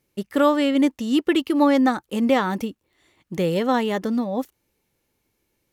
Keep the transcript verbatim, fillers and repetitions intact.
മൈക്രോവേവിന് തീ പിടിക്കുമോയെന്നാ എൻറെ ആധി. ദയവായി അതൊന്ന് ഓഫ്